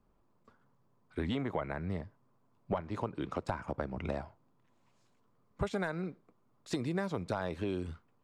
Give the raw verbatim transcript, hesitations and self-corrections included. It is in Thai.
หรือยิ่งไปกว่านั้นเนี่ยวันที่คนอื่นเขาจากเราไปหมดแล้วเพราะฉะนั้นสิ่งที่น่าสนใจคือ